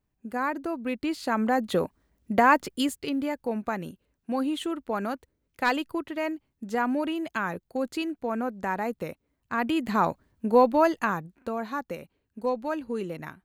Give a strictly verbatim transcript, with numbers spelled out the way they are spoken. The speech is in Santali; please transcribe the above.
ᱜᱟᱲ ᱫᱚ British ᱥᱟᱢᱨᱟᱡᱽ, Dutch East India company, ᱢᱚᱦᱤᱥᱩᱨ ᱯᱚᱱᱚᱛ, ᱠᱟᱞᱤᱠᱚᱴ ᱨᱮᱱ ᱡᱟᱢᱳᱨᱤᱱ ᱟᱨ ᱠᱳᱪᱤᱱ ᱯᱚᱱᱚᱛ ᱫᱟᱨᱟᱭ ᱛᱮ ᱟᱹᱰᱤ ᱫᱷᱟᱣ ᱜᱚᱵᱚᱞ ᱟᱨ ᱫᱚᱲᱦᱟ ᱛᱮ ᱜᱚᱵᱚᱞ ᱦᱩᱭ ᱞᱮᱱᱟ ᱾